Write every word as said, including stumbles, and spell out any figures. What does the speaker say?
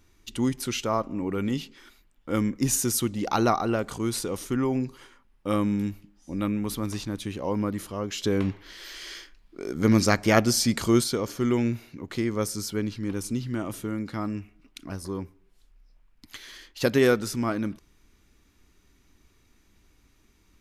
durchzustarten oder nicht. Ähm, ist es so die aller, allergrößte Erfüllung? Ähm, und dann muss man sich natürlich auch immer die Frage stellen, wenn man sagt, ja, das ist die größte Erfüllung, okay, was ist, wenn ich mir das nicht mehr erfüllen kann? Also, ich hatte ja das mal in einem